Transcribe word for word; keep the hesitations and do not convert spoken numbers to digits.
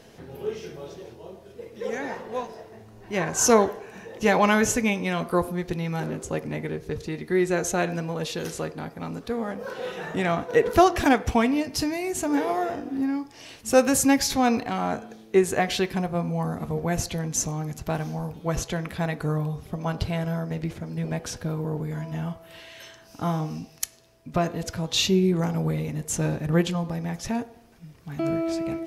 Yeah, well, yeah, so, yeah, when I was singing, you know, Girl from Ipanema, and it's like negative fifty degrees outside, and the militia is like knocking on the door, and, you know, it felt kind of poignant to me somehow, you know. So this next one uh, is actually kind of a more of a Western song. It's about a more Western kind of girl from Montana, or maybe from New Mexico, where we are now. Um, but it's called She Run Away, and it's uh, original by Max Hatt. My lyrics again.